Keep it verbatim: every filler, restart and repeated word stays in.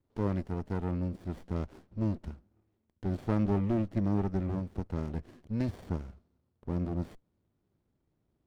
Tonica la terra annunzio sta, muta, pensando all'ultima ora dell'uomo fatale, né sa quando una